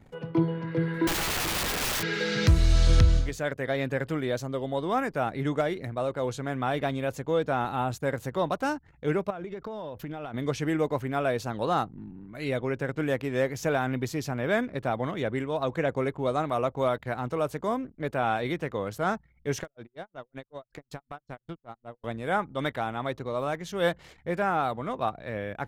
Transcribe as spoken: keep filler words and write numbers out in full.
Gizarte gaien tertulia esan dugu moduan, eta hiru gai badaukagu hemen mahai gaineratzeko eta aztertzeko. Bata, Europa Ligeko finala, Mengose Bilboko finala izango da. Ia gure tertuliak ideek zelan bizi izan eben, eta, bueno, ia Bilbo aukerako lekua dan, balakoak antolatzeko eta egiteko, ez da? Euskaraldia, dagoeneko azken txampan sartuta dago gainera, domekan amaituko da badakizue, eta, bueno, ba, e,